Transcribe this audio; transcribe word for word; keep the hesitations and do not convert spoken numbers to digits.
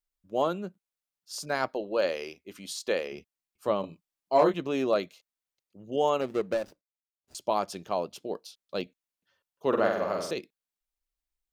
one snap away, if you stay, from arguably like one of the best spots in college sports, like quarterback at Ohio State.